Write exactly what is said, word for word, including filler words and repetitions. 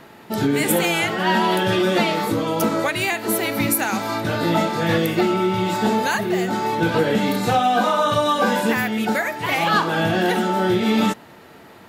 Miss Ann, what do you have to say for yourself? Nothing. Happy birthday.